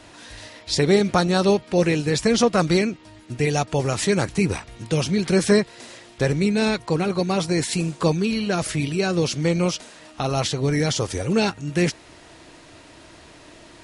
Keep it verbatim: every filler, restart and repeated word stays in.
Se ve empañado por el descenso también de la población activa. dos mil trece termina con algo más de cinco mil afiliados menos a la Seguridad Social. Una des-